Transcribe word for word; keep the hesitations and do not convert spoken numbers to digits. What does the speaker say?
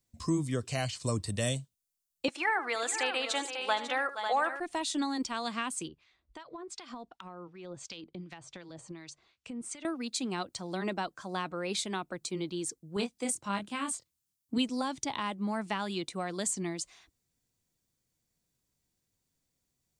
Prove your cash flow today. If you're a real estate agent, lender, or professional in Tallahassee that wants to help our real estate investor listeners, consider reaching out to learn about collaboration opportunities with this podcast. We'd love to add more value to our listeners